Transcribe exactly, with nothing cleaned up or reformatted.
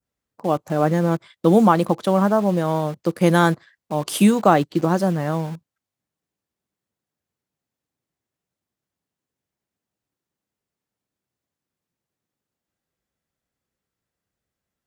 것 같아요. 왜냐면 너무 많이 걱정을 하다 보면 또 괜한 어 기우가 있기도 하잖아요.